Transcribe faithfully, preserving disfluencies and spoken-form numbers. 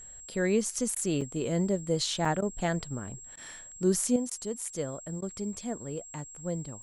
Curious to see the end of this shadow pantomime, Lucien stood still and looked intently at the window.